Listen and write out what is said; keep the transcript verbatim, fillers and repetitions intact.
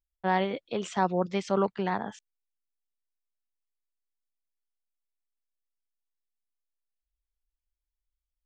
dar el el sabor de solo claras.